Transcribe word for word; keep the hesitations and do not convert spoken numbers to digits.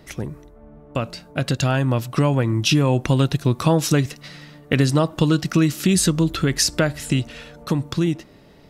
But at a time of growing geopolitical conflict, it is not politically feasible to expect the complete